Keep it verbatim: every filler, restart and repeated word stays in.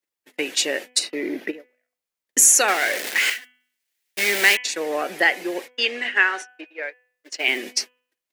feature to be aware of. So you make sure that your in-house video content